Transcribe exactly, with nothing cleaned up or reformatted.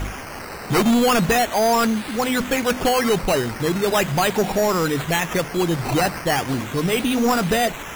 Maybe you want to bet on one of your favorite Cardinal players. Maybe you like Michael Carter and his matchup for the Jets that week. Or maybe you want to bet